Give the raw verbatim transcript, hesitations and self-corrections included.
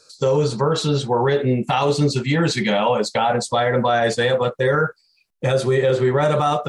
those verses were written thousands of years ago as God inspired them by Isaiah, but they're, as we as we read about